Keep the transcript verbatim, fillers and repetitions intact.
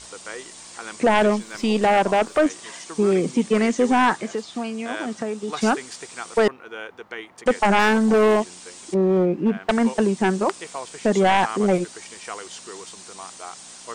Claro, sí, la verdad, pues, eh, si tienes esa, ese sueño, esa ilusión, pues, preparando eh, y mentalizando, sería la